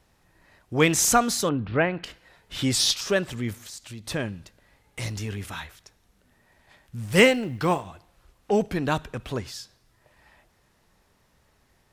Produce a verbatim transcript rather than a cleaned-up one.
When Samson drank, his strength re- returned and he revived. Then God opened up a place